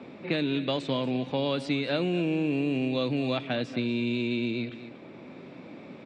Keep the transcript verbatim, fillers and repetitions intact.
البصر خاسئا وهو حسير